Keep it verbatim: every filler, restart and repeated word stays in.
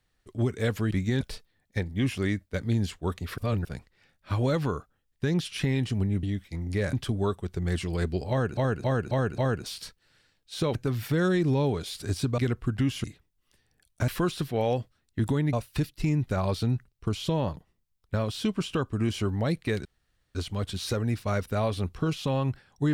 would ever begin, and usually that means working for nothing. However, things change when you, you can get to work with the major label art, art, art, art, artist. So at the very lowest, it's about to get a producer. At first of all, you're going to get fifteen thousand dollars per song. Now, a superstar producer might get as much as seventy-five thousand dollars per song, or